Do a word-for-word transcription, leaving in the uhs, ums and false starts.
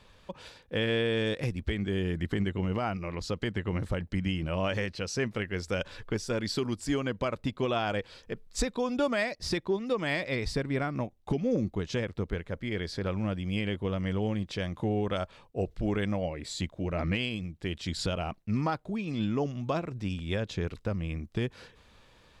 Eh, eh, dipende, dipende come vanno, lo sapete come fa il P D, no? Eh, c'ha sempre questa, questa risoluzione particolare. Eh, secondo me, secondo me eh, serviranno comunque, certo, per capire se la luna di miele con la Meloni c'è ancora oppure no. Sicuramente ci sarà, ma qui in Lombardia certamente